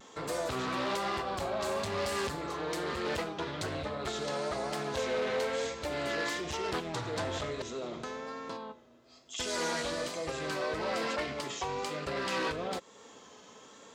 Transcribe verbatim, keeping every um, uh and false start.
Trzeba tylko zimować i myślcie na